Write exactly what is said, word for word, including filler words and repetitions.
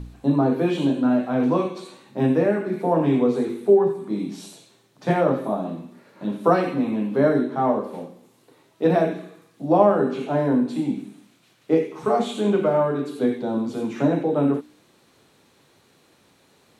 In my vision at night I looked, and there before me was a fourth beast, terrifying and frightening and very powerful. It had large iron teeth. It crushed and devoured its victims and trampled under